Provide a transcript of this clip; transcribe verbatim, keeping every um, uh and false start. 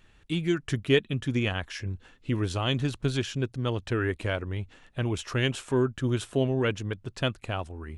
Eager to get into the action, he resigned his position at the military academy and was transferred to his former regiment, the tenth Cavalry.